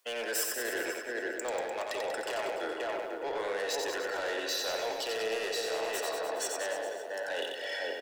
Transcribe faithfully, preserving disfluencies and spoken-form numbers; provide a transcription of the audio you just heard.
ミングスクールの、まあ、テックキャンプを運営している会社の経営者さんですね。はい